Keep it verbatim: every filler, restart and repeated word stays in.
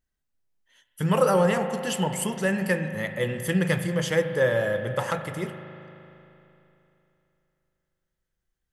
في المره الاولانيه ما كنتش مبسوط لان كان الفيلم كان فيه مشاهد آه، بتضحك كتير.